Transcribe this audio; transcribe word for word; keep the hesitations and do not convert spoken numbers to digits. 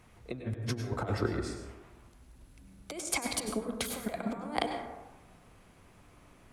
individual countries. This tactic worked for Obama